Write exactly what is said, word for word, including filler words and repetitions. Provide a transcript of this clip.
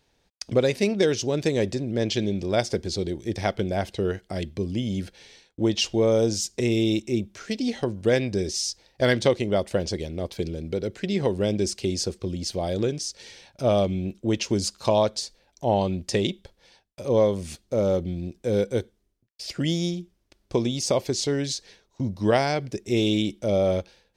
But I think there's one thing I didn't mention in the last episode. It, it happened after, I believe, which was a a pretty horrendous, and I'm talking about France again, not Finland, but a pretty horrendous case of police violence, um, which was caught on tape of um, a, a three police officers who grabbed a uh,